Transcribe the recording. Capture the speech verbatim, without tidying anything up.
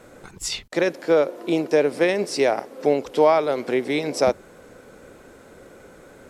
Cred că intervenția punctuală în privința